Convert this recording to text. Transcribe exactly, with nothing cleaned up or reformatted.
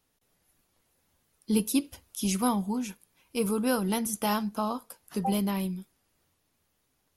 L'équipe, qui jouait en rouge, évoluait au Lansdowne Park de Blenheim.